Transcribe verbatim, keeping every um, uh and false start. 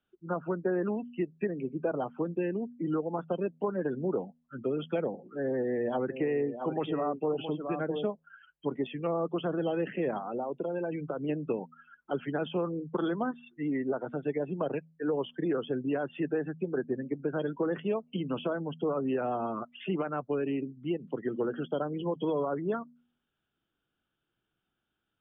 una fuente de luz, tienen que quitar la fuente de luz y luego más tarde poner el muro. Entonces, claro, eh, a ver qué, eh, a cómo ver se qué, va a poder solucionar poder... eso, porque si una cosa es de la D G A, a la otra del ayuntamiento, al final son problemas y la casa se queda sin barrer. Los críos el día siete de septiembre tienen que empezar el colegio y no sabemos todavía si van a poder ir bien, porque el colegio está ahora mismo todavía